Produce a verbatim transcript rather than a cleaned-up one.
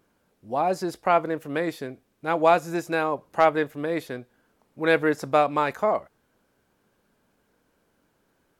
Why is this private information? Now, why is this now private information whenever it's about my car?